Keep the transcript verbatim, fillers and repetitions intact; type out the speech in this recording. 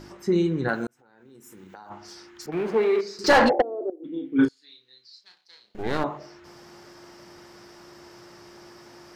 푸틴이라는 사람이 있습니다. 중세의 시작이라고도 볼 수 있는 신학자이고요.